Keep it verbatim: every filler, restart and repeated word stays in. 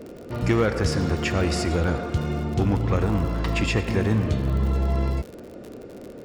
Güvertesinde çay, sigara, umutların, çiçeklerin,